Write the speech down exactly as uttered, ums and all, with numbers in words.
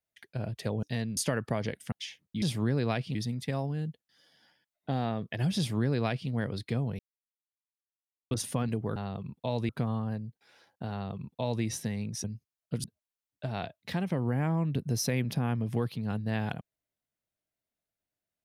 uh, Tailwind and start a project from scratch. I was just really liking using Tailwind. Um, and I was just really liking where it was going. It was fun to work um, all the on um, all these things. And was, uh, kind of around the same time of working on that,